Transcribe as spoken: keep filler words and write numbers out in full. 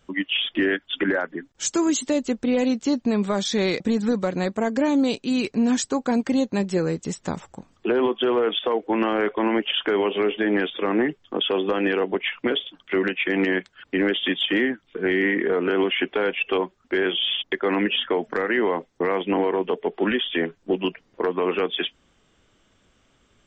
логические взгляды. Что вы считаете приоритетным в вашей предвыборной программе и на что конкретно делаете ставку? Лейла делает ставку на экономическое возрождение страны, на создание рабочих мест, привлечение инвестиций. И Лейла считает, что без экономического прорыва разного рода популисты будут продолжать